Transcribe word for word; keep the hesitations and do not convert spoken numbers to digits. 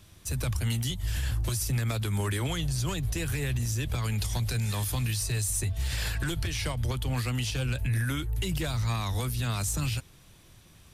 Cet après-midi, au cinéma de Mauléon, ils ont été réalisés par une trentaine d'enfants du C S C. Le pêcheur breton Jean-Michel Le Égara revient à Saint-Jacques.